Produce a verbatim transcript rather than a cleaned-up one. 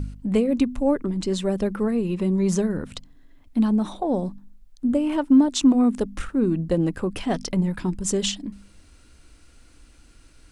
Their deportment is rather grave and reserved, and on the whole, they have much more of the prude than the coquette in their composition.